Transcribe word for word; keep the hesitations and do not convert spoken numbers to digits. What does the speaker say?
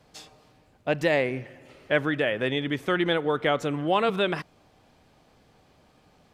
a day every day. They need to be thirty-minute workouts, and one of them